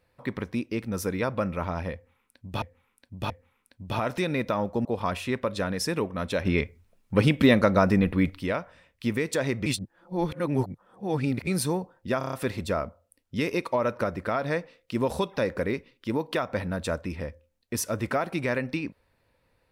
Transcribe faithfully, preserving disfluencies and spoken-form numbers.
के प्रति एक नजरिया बन रहा है। भा, भा, भारतीय नेताओं को हाशिए पर जाने से रोकना चाहिए। वहीं प्रियंका गांधी ने ट्वीट किया कि वे चाहे बीच हो, हो जींस हो या फिर हिजाब, ये एक औरत का अधिकार है कि वो खुद तय करे कि वो क्या पहनना चाहती है। इस अधिकार की गारंटी